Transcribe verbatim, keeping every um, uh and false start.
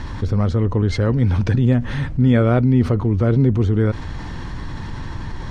Aquesta marxa al Coliseum i no tenia ni edat, ni facultats, ni possibilitat.